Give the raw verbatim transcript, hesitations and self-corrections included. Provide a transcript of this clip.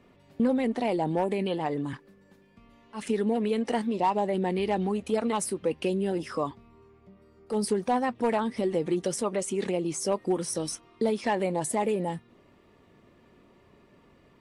No me entra el amor en el alma, afirmó mientras miraba de manera muy tierna a su pequeño hijo. Consultada por Ángel de Brito sobre si realizó cursos, la hija de Nazarena